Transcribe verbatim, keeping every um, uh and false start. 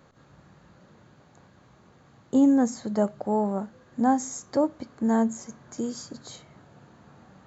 инна судакова нас сто пятнадцать тысяч